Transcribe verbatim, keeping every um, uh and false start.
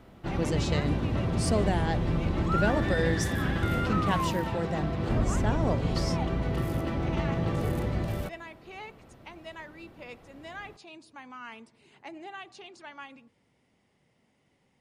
acquisition so that developers can capture for themselves. Then I picked, and then I repicked, and then I changed my mind, and then I changed my mind.